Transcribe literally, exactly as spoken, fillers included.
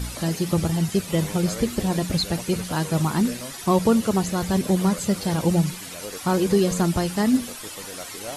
kaji komprehensif dan holistik terhadap perspektif keagamaan maupun kemaslahatan umat secara umum. Hal itu ia sampaikan